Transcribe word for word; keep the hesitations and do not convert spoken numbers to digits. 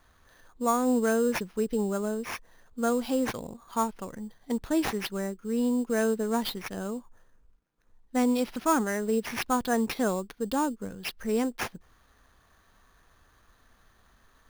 Long rows of weeping willows, low hazel, hawthorn, and places where green grow the rushes, oh. Then if the farmer leaves a spot untilled, the dog rose preempts the